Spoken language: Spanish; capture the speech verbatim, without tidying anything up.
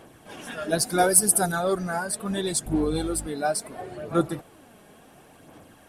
Las claves están adornadas con el escudo de los Velasco, protector